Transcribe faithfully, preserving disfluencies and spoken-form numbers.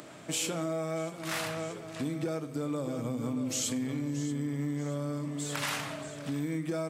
شب دیگر دلم شیر است، دیگر